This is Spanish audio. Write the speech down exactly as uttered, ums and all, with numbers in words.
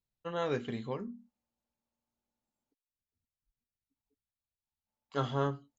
¿Una de frijol? Ajá.